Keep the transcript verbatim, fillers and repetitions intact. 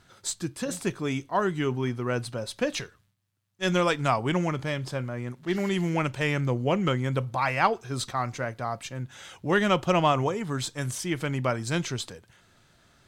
statistically, arguably the Reds' best pitcher. And they're like, no, we don't want to pay him ten million dollars. We don't even want to pay him the one million dollars to buy out his contract option. We're going to put him on waivers and see if anybody's interested.